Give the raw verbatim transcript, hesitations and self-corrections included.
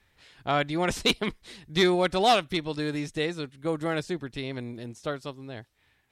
Uh, do you want to see him do what a lot of people do these days, go join a super team and, and start something there?